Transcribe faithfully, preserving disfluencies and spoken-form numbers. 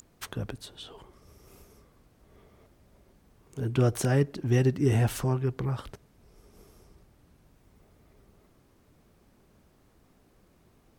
Gabe zu suchen. Wenn ihr dort seid, werdet ihr hervorgebracht.